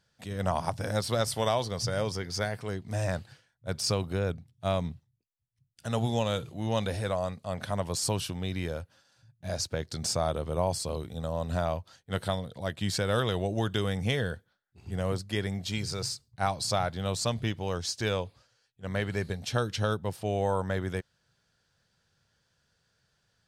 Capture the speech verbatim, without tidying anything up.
You know, I think that's that's what I was gonna say. That was exactly, man. That's so good. Um, I know we want to we wanted to hit on on kind of a social media aspect inside of it, also. You know, on how, you know, kind of like you said earlier, what we're doing here, you know, is getting Jesus outside. You know, some people are still, you know, maybe they've been church hurt before, or maybe they